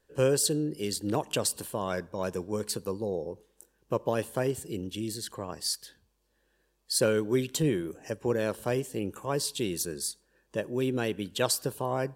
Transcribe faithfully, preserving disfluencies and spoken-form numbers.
The person is not justified by the works of the law, but by faith in Jesus Christ. So we too have put our faith in Christ Jesus, that we may be justified